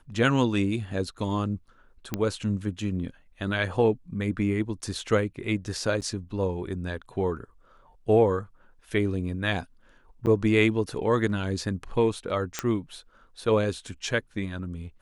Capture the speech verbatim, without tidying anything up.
General Lee has gone to Western Virginia, and I hope may be able to strike a decisive blow in that quarter. Or, failing in that, we'll be able to organize and post our troops so as to check the enemy